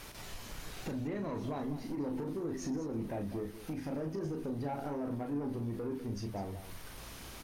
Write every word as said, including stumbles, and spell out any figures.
També en els banys i la porta d'accés a l'habitatge, i ferratges de penjar en l'armari del dormitori principal.